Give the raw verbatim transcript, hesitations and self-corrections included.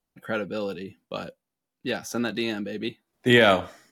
credibility. But yeah, send that D M, baby. Theo,